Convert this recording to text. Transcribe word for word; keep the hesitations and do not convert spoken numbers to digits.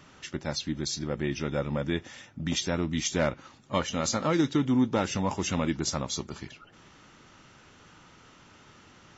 به تصویر رسیده و به اجرا در اومده بیشتر و بیشتر آشنا هستن. آقای دکتر درود بر شما، خوش آمدید به سن صبح بخیر.